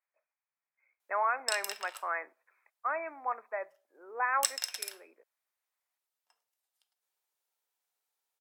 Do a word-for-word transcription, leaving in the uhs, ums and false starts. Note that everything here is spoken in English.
Now, I'm known with my clients, I am one of their loudest cheerleaders.